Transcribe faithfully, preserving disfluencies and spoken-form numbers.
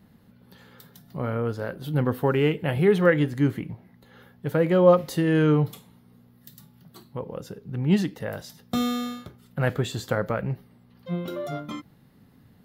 What was that? This was number forty-eight. Now here's where it gets goofy. If I go up to, what was it? The music test, and I push the start button.